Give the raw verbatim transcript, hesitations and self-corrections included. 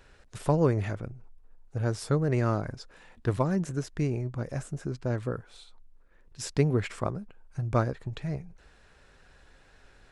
The following heaven, that has so many eyes, divides this being by essences diverse, distinguished from it and by it contained.